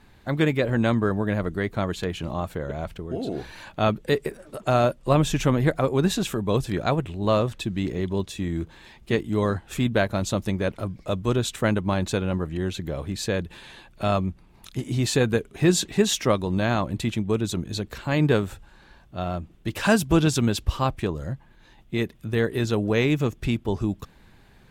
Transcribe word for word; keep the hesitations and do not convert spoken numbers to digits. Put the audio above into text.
I'm going to get her number, and we're going to have a great conversation off air afterwards. Uh, uh, Lama Tsutrama, here, uh, well, this is for both of you. I would love to be able to get your feedback on something that a, a Buddhist friend of mine said a number of years ago. He said, um, he, he said that his his struggle now in teaching Buddhism is a kind of uh, because Buddhism is popular, it there is a wave of people who